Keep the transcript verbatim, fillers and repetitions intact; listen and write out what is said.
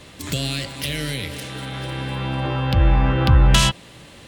by Eric.